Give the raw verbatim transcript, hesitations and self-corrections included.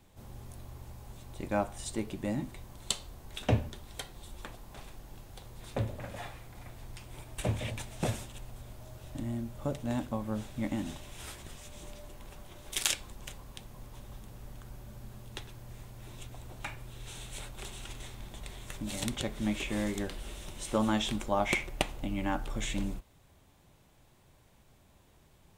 Take off the sticky back. And put that over your end. Again, check to make sure you're still nice and flush and you're not pushing